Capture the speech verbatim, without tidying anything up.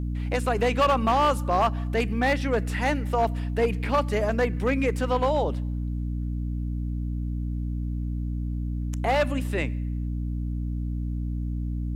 It's like they got a Mars bar, they'd measure a tenth off, they'd cut it, and they'd bring it to the Lord. Everything.